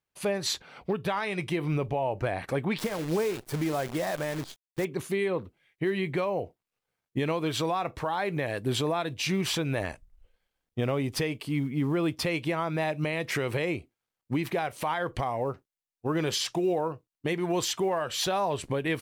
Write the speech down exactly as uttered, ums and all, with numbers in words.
offense, we're dying to give them the ball back. Like, we can't wait to be like, yeah, man, it's, take the field. Here you go. You know, there's a lot of pride in that. There's a lot of juice in that. You know, you take you you really take on that mantra of, hey, we've got firepower. We're going to score. Maybe we'll score ourselves, but if